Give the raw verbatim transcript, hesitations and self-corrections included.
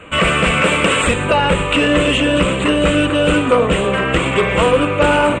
C'est pas que je te demande de prendre part